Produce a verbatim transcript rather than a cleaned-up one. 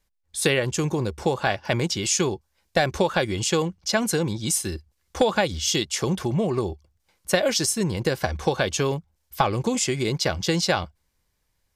虽然中共的迫害还没结束，但迫害元凶江泽民已死，迫害已是穷途末路。在二十四年的反迫害中，法轮功学员讲真相，